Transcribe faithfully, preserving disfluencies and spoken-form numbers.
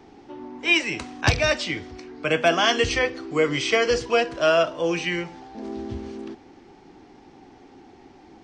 Easy, I got you. But if I land the trick, whoever you share this with uh, owes you